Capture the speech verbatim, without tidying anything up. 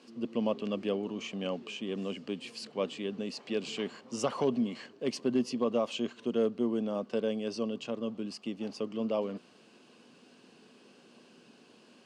dyplomatu na Białorusi miał przyjemność być w składzie jednej z pierwszych zachodnich ekspedycji badawczych, które były na terenie zony czarnobylskiej, więc oglądałem